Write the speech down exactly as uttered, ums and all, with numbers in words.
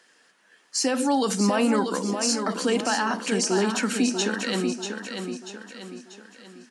Several of the minor roles are played by actors later featured in